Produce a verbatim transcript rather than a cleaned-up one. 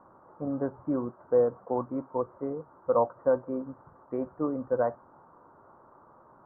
In the suit where Cody Posey, Rockstar Games, paid to interact.